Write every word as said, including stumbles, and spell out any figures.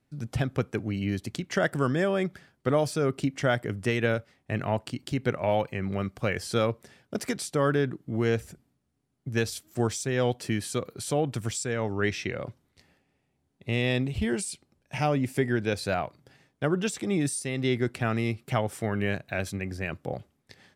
the template that we use to keep track of our mailing, but also keep track of data and all keep, keep it all in one place. So let's get started with this for sale to so, sold to for sale ratio. And here's how you figure this out. Now we're just going to use San Diego County, California as an example.